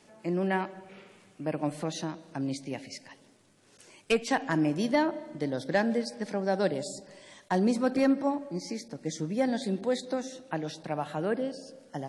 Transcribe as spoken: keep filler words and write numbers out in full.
en una vergonzosa amnistía fiscal, hecha a medida de los grandes defraudadores. Al mismo tiempo, insisto, que subían los impuestos a los trabajadores, a las